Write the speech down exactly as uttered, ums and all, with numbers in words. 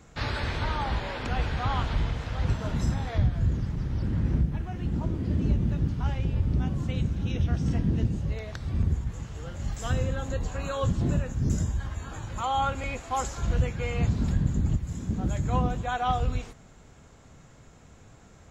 Call me first to the gate, for the good that always